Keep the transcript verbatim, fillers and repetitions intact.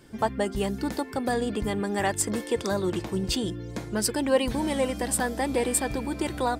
Empat bagian tutup kembali dengan mengerat sedikit lalu dikunci. Masukkan dua ribu mililiter santan dari satu butir kelapa